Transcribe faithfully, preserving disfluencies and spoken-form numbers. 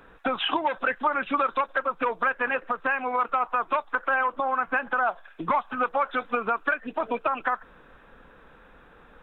С хубав прехвърляш удар, топката се оплете, не спасаемо вратата. Топката е отново на центъра. Гости започват за трети път оттам, как